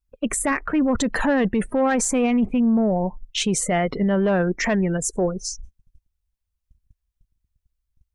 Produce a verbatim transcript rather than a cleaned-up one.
"Exactly what occurred before I say anything more," she said in a low, tremulous voice.